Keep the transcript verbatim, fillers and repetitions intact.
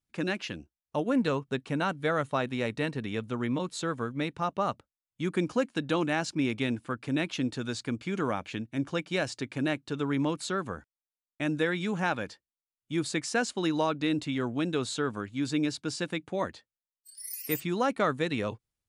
Connection. A window that cannot verify the identity of the remote server may pop up. You can click the Don't Ask Me Again for connection to this computer option and click Yes to connect to the remote server. And there you have it. You've successfully logged into your Windows server using a specific port. If you like our video,